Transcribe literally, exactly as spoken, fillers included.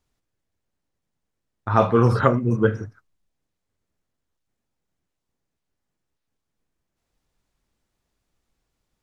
Ajá, pero lo usaron dos veces.